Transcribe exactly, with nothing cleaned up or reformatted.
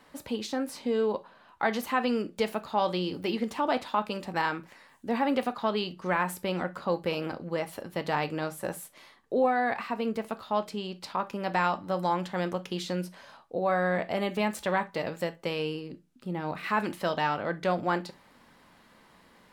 Patients who are just having difficulty, that you can tell by talking to them, they're having difficulty grasping or coping with the diagnosis, or having difficulty talking about the long-term implications or an advance directive that they, you know, haven't filled out or don't want to.